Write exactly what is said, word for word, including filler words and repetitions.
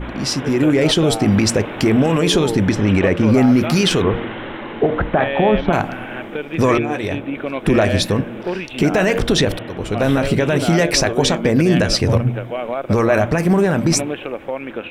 εισιτηρίου για είσοδο στην πίστα και μόνο είσοδο στην πίστα την Κυριακή, γενική είσοδο, οκτακόσια δολάρια τουλάχιστον, και ήταν έκπτωση αυτό το ποσό. Ήταν, αρχικά ήταν χίλια εξακόσια πενήντα σχεδόν δολάρια, απλά και μόνο για να μπει